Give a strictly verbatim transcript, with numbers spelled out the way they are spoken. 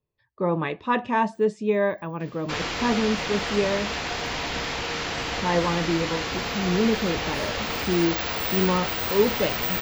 grow my podcast this year. I want to grow my presence this year. I want to be able to communicate better, to be more open